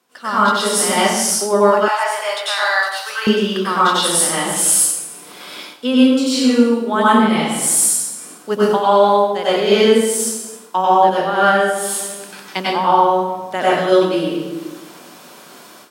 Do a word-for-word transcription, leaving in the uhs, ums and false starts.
consciousness, or what has been termed three D consciousness, into oneness with all that is, all that was, and all that will be.